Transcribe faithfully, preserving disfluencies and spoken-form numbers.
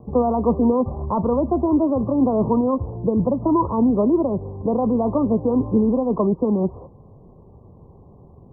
Toda la cocina, aprovechate antes del treinta de junio del préstamo Amigo Libre, de rápida concesión y libre de comisiones.